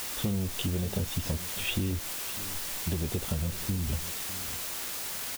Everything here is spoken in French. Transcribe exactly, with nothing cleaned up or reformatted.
Sonic, qui venait ainsi sanctifié, devait être invincible.